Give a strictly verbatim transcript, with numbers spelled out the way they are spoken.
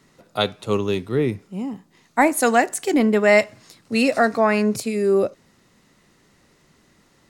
I totally agree. Yeah. All right, so let's get into it. We are going to